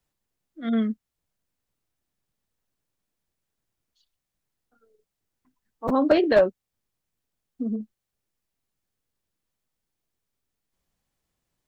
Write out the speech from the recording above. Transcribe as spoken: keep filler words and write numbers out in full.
Ừ. Con không biết được.